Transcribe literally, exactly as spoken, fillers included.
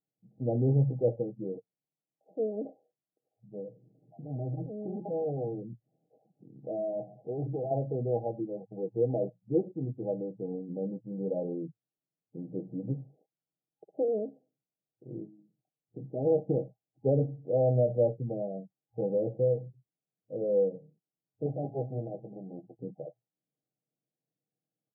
na mesma situação que eu. Sim. Bom, não, mas então, ah, eu esperava aprender um hobby novo com você, mas definitivamente eu não me pendurarei em tecido. Sim. Então, assim, espero é, na próxima conversa é, pensar um pouquinho mais sobre música, quem sabe.